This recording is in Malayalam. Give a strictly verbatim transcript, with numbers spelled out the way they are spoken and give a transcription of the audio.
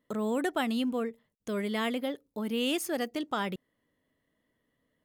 റോഡ് പണിയുമ്പോൾ തൊഴിലാളികൾ ഒരേ സ്വരത്തിൽ പാടി.